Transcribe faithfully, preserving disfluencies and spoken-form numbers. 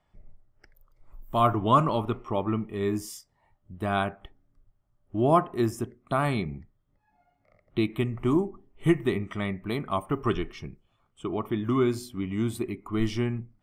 Part one of the problem is that what is the time taken to hit the inclined plane after projection? So what we'll do is we'll use the equation